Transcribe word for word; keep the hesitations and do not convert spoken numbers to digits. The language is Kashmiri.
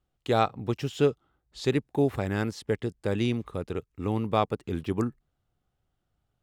کیٛاہ بہٕ چھُسہٕ سِرپکو فاینانٛس پٮ۪ٹھ تعلیٖم خٲطرٕ لون باپتھ الیجبل؟